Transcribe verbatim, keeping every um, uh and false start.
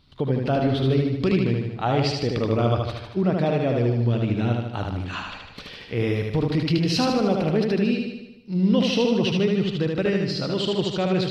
comentarios le imprimen a este programa una carga de humanidad admirable. Eh, porque quienes hablan a través de mí no son los medios de prensa, no son los cables